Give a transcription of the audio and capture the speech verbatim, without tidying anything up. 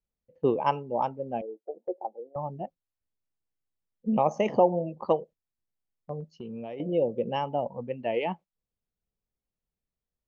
Thử ăn đồ ăn bên này cũng sẽ cảm thấy ngon đấy. Nó sẽ không không không chỉ ngấy như ở Việt Nam đâu, ở bên đấy á